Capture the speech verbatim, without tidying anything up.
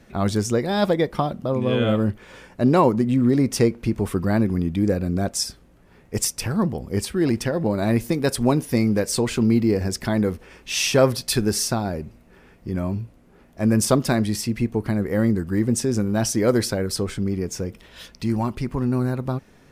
I was just like, ah, if I get caught, blah, blah, blah, yeah. whatever. And no, that you really take people for granted when you do that. And that's, it's terrible. It's really terrible. And I think that's one thing that social media has kind of shoved to the side, you know? And then sometimes you see people kind of airing their grievances. And then that's the other side of social media. It's like, do you want people to know that about?